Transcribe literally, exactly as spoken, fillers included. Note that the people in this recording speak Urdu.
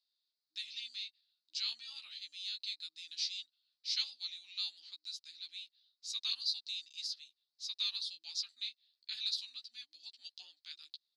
دہلی میں جامعہ رحیمیہ کے گدی نشین شاہ ولی اللہ محدث دہلوی ستارہ سو تین عیسوی ستارہ سو باسٹھ نے اہل سنت میں بہت مقام پیدا کیا.